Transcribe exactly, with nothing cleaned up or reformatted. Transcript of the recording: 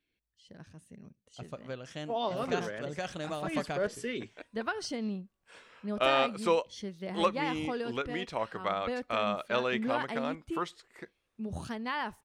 של החסינות. ולכן, על כך נאמר הפקקתי. דבר שני, אני רוצה להגיד שזה היה יכול להיות פרק הרבה יותר מופלא, אם לא הייתי מוכנה